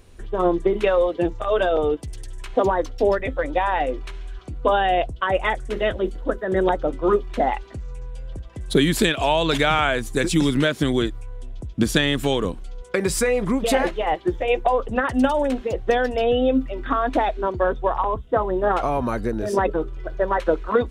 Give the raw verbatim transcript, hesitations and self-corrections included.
some videos and photos to like four different guys, but I accidentally put them in like a group chat. So you sent all the guys that you was messing with the same photo? In the same group yes, chat? Yes, the same photo, not knowing that their names and contact numbers were all showing up. Oh my goodness. In like a, in like a group